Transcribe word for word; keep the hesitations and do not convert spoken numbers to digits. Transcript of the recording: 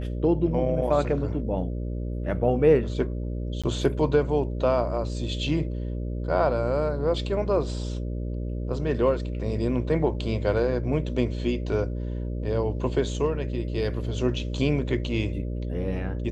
Todo mundo me fala Nossa, que é cara. muito bom. É bom mesmo? Se, se você puder voltar a assistir, cara, eu acho que é uma das, das melhores que tem. Ele não tem boquinha, cara. É muito bem feita. É o professor, né, que, que é professor de química que, De- É.